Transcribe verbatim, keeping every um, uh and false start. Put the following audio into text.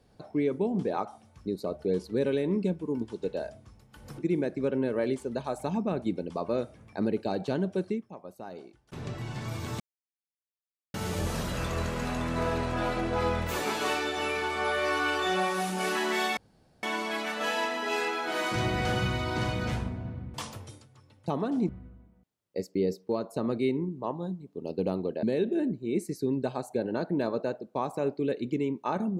ක්‍රිය බෝම්බයක් New south Wales වෙරළෙන් ගැඹුරු මුහුදට. ඉදිරි මැතිවරණ රැලි සඳහා සහභාගී වන බව ඇමරිකා ජනපති පවසයි. තමන් එස් බී එස් පුවත් සමගින් මම නිපුණ දොඩංගොඩ. මෙල්බර්න්හි සිසුන් දහස් ගණනක් නැවතත් පාසල් තුල ඉගෙනීම් ආරම්භ